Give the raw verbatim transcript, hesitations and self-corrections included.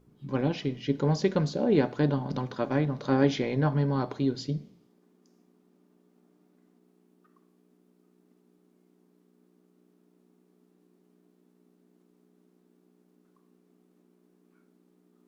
Voilà, j'ai j'ai commencé comme ça et après dans, dans le travail, dans le travail j'ai énormément appris aussi.